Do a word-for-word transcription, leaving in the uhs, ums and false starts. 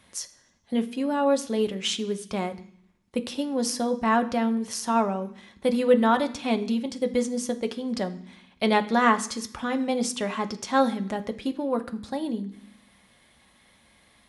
and a few hours later she was dead. The king was so bowed down with sorrow that he would not attend even to the business of the kingdom, and at last his prime minister had to tell him that the people were complaining